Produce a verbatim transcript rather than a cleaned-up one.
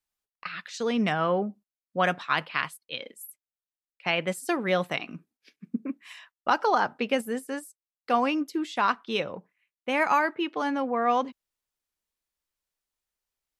actually know what a podcast is. Okay, this is a real thing. Buckle up because this is going to shock you. There are people in the world